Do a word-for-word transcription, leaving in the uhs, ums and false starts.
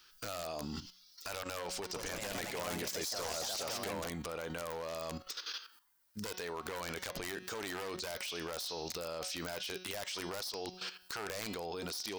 Um, I don't know if with the pandemic going, if they still have stuff going, but I know um, that they were going a couple of years. Cody Rhodes actually wrestled uh, a few matches. He actually wrestled Kurt Angle in a steel